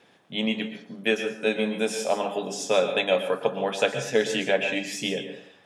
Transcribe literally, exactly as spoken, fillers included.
You need to visit, I mean, this, I'm going to hold this uh, thing up for a couple more seconds here so you can actually see it.